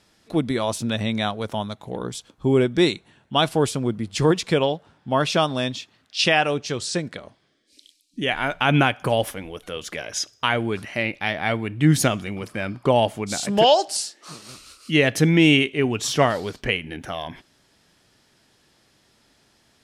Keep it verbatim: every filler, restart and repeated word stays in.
would be awesome to hang out with on the course, who would it be? My foursome would be George Kittle, Marshawn Lynch, Chad Ochocinco. Yeah, I, I'm not golfing with those guys. I would hang. I, I would do something with them. Golf would not. Smoltz? To, yeah, to me, it would start with Peyton and Tom.